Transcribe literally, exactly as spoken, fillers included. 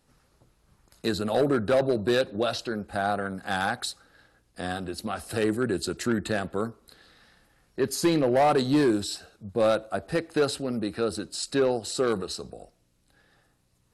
is an older double bit Western pattern axe, and it's my favorite. It's a True Temper. It's seen a lot of use, but I picked this one because it's still serviceable.